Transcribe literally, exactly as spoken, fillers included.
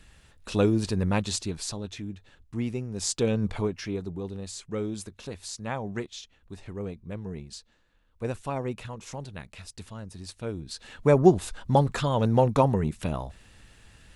Clothed in the majesty of solitude, breathing the stern poetry of the wilderness, rose the cliffs, now rich with heroic memories, where the fiery Count Frontenac cast defiance at his foes, where Wolfe, Montcalm, and Montgomery fell.